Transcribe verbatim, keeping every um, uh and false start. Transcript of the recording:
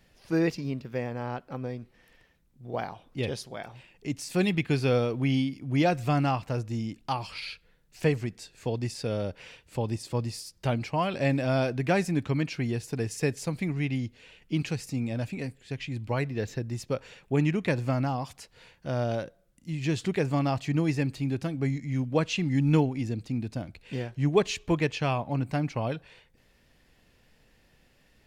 thirty into Van Aert. I mean, wow, yeah. just wow. It's funny because uh, we we had Van Aert as the arch favorite for this uh, for this for this time trial, and uh, the guys in the commentary yesterday said something really interesting, and I think actually it's Bridie that said this. But when you look at Van Aert, uh, you just look at Van Aert, you know he's emptying the tank, but you, you watch him, you know he's emptying the tank. Yeah. You watch Pogačar on a time trial.